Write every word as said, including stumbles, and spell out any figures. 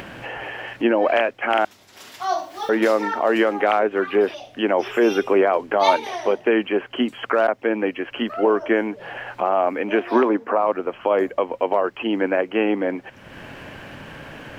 you know, at times our young our young guys are just, you know, physically outgunned, but they just keep scrapping, they just keep working, um, and just really proud of the fight of, of our team in that game. And